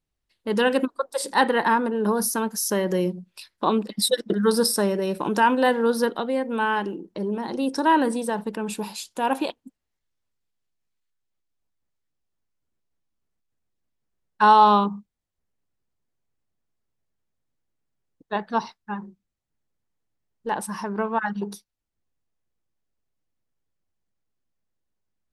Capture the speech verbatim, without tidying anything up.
لدرجة ما كنتش قادرة أعمل اللي هو السمك الصيادية. فقمت سوري، الرز الصيادية، فقمت عاملة الرز الأبيض مع المقلي، طلع لذيذ على فكرة، مش وحش. تعرفي؟ اه، ده تحفة. لا صح، برافو عليكي.